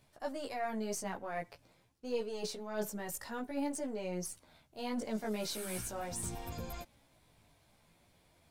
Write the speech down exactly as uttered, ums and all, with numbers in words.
of the Aero News Network, the aviation world's most comprehensive news and information resource.